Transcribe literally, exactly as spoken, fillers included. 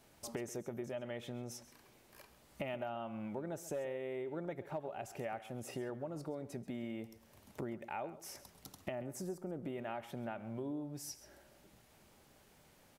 basic of these animations. And um, we're gonna say, we're gonna make a couple S K actions here. One is going to be breathe out. And this is just gonna be an action that moves